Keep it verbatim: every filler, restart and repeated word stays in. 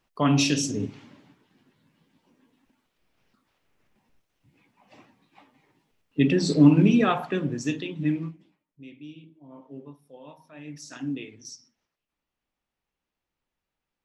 consciously. It is only after visiting him maybe or over four or five Sundays